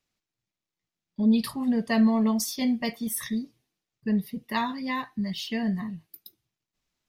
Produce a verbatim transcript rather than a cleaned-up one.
On y trouve notamment l'ancienne pâtisserie Confeitaria Nacional.